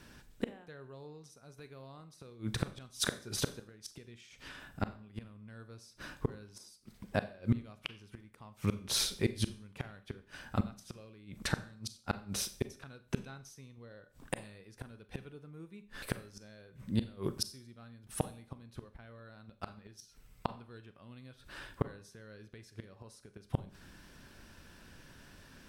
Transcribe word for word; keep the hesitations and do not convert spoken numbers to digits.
yeah. their roles as they go on. So Dakota Johnson starts, starts out very skittish and, you know, nervous, whereas uh, Mia Goth plays this really confident, exuberant character, and that slowly turns, and it's kind of the dance scene where uh, is kind of the pivot of the movie, because uh, you know, Susie Bannion finally come into her power and, and is on the verge of owning it, whereas Sarah is basically a husk at this point.